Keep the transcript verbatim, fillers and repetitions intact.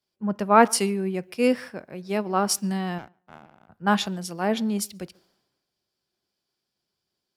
мотивацією яких є, власне, наша незалежність, батьк